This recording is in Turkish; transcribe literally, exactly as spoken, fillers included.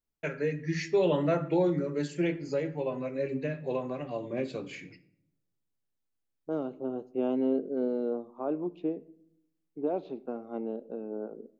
güçlü olanlar doymuyor ve sürekli zayıf olanların elinde olanları almaya çalışıyor. Evet, evet, yani e, halbuki gerçekten hani